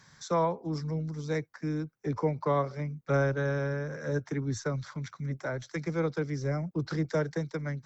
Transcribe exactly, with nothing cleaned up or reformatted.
só os números é que concorrem para a atribuição de fundos comunitários. Tem que haver outra visão. O território tem também